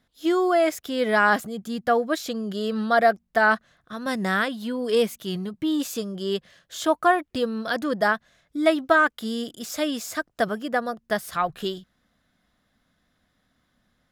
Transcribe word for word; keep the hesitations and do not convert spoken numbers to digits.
U S ꯒꯤ ꯔꯥꯖꯅꯤꯇꯤ ꯇꯧꯕꯁꯤꯡꯒꯤ ꯃꯔꯛꯇ ꯑꯃꯅ ꯌꯨ ꯑꯦꯁ ꯒꯤ ꯅꯨꯄꯤꯁꯤꯡꯒꯤ ꯁꯣꯀꯔ ꯇꯤꯝ ꯑꯗꯨꯗ ꯂꯩꯕꯥꯛꯀꯤ ꯏꯁꯩ ꯁꯛꯇꯕꯒꯤꯗꯃꯛꯇ ꯁꯥꯎꯈꯤ ꯫